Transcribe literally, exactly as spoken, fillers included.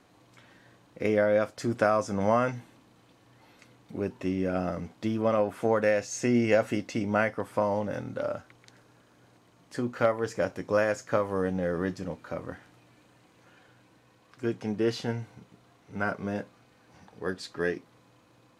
A R F two thousand one with the um, D one oh four C F E T microphone and uh, two covers. Got the glass cover and the original cover. Good condition, not mint, works great.